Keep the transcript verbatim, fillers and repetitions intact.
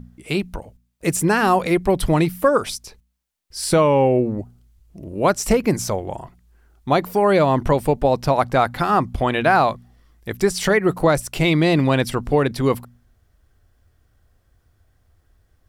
April. It's now April twenty-first. So what's taking so long? Mike Florio on Pro Football Talk dot com pointed out, if this trade request came in when it's reported to have